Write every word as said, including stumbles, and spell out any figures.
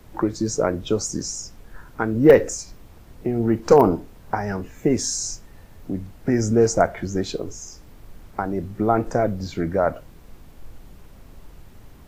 democracy and justice. And yet, in return, I am faced with baseless accusations and a blatant disregard